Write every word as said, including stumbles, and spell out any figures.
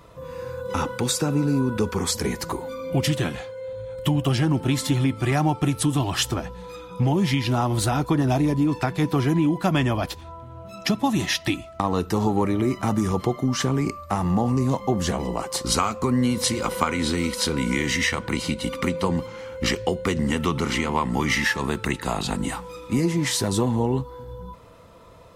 a postavili ju do prostriedku. Učiteľ, túto ženu pristihli priamo pri cudzoložstve. Mojžiš nám v zákone nariadil takéto ženy ukameňovať. Čo povieš ty? Ale to hovorili, aby ho pokúšali a mohli ho obžalovať. Zákonníci a farizei chceli Ježiša prichytiť pri tom, že opäť nedodržiava Mojžišove prikázania. Ježiš sa zohol